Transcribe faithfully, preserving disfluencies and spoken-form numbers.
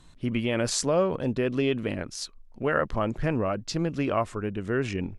He began a slow and deadly advance, whereupon Penrod timidly offered a diversion.